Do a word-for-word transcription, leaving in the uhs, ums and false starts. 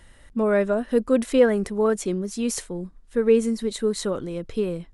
Moreover, her good feeling towards him was useful, for reasons which will shortly appear.